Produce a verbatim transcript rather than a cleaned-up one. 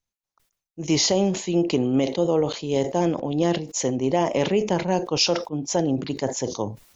Design thinking metodologietan oinarritzen dira herritarrak sorkuntzan inplikatzeko.